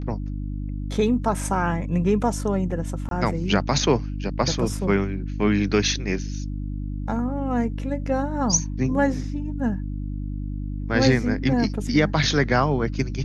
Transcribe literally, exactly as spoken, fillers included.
Pronto. Quem passar. Ninguém passou ainda nessa fase Não, aí? já passou, já Já passou. passou? Foi, foi os dois chineses. Ai, que legal. Sim, Imagina. imagina. E, Imagina e- e a passar. parte legal é que ninguém